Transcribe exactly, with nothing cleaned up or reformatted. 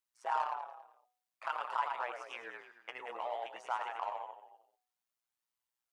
Sal, kind of a tight race here, and it will all be decided all.